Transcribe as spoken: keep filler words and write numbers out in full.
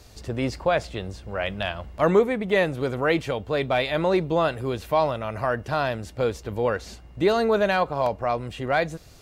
to these questions right now. Our movie begins with Rachel, played by Emily Blunt, who has fallen on hard times post-divorce. Dealing with an alcohol problem, she rides